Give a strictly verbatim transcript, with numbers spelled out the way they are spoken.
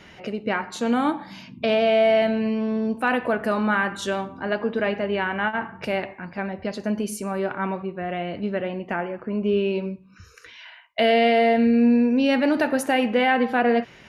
che vi piacciono e um, fare qualche omaggio alla cultura italiana, che anche a me piace tantissimo. Io amo vivere, vivere in Italia, quindi eh, mi è venuta questa idea di fare le